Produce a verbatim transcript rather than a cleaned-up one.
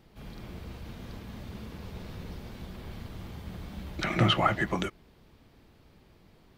Who knows why people do?